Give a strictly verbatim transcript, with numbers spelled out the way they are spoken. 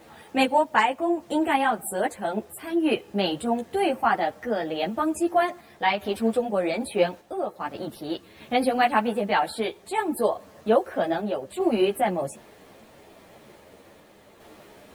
美国白宫应该要责成参与美中对话的各联邦机关来提出中国人权恶化的议题。人权观察毕节表示，这样做有可能有助于在某些